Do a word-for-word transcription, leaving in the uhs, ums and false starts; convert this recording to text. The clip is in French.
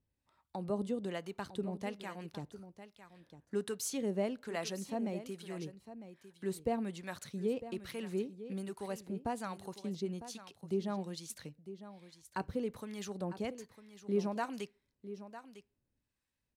en bordure de la départementale quarante-quatre. L'autopsie révèle que la jeune femme a été violée. Le sperme du meurtrier est prélevé, mais ne correspond pas à un profil génétique déjà enregistré. Après les premiers jours d'enquête, les gendarmes des...